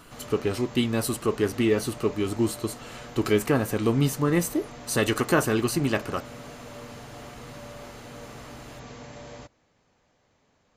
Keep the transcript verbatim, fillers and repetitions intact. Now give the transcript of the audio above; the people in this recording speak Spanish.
sus propias rutinas, sus propias vidas, sus propios gustos. ¿Tú crees que van a hacer lo mismo en este? O sea, yo creo que va a ser algo similar, pero...